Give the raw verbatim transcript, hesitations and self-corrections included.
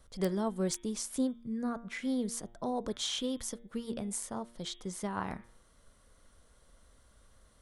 To the lovers, they seemed not dreams at all, but shapes of greed and selfish desire.